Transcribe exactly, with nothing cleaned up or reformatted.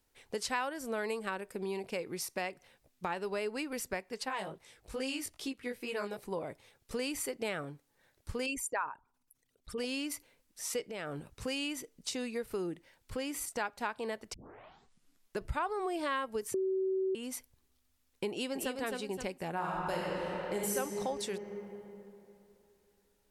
The child is learning how to communicate respect by the way we respect the child. Please keep your feet on the floor. Please sit down. Please stop. Please sit down. Please chew your food. Please stop talking at the table. The problem we have with these, and even sometimes even some, you can some, take that off, but in some cultures,